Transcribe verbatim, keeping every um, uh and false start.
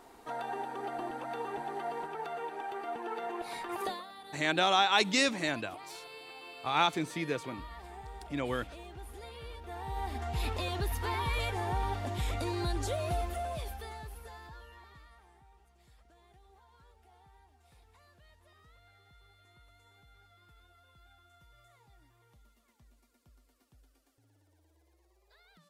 Handout, I, I give handouts. I often see this when, you know, we're